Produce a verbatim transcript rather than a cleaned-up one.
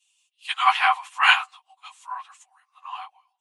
cannot have a friend that will go further for him than I will.